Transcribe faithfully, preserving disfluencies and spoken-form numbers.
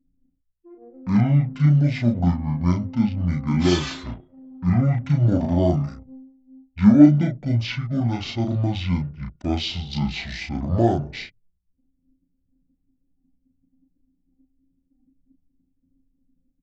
El último sobreviviente es Miguel Ángel, el último Ronin, llevando consigo las armas y antifaces de sus hermanos.